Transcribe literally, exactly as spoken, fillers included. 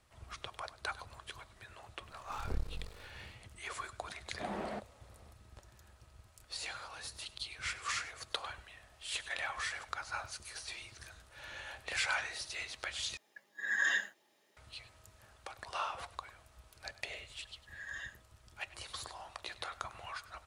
чтобы отдохнуть хоть минуту на лавке и выкурить люльку. Все холостяки, жившие в доме, щеголявшие в казанских свитках, лежали здесь почти под лавкою, на печке. Одним словом, где только можно